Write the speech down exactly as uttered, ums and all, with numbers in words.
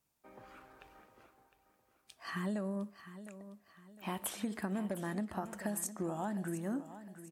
Hallo, hallo, hallo. Herzlich willkommen bei meinem Podcast Raw and Real.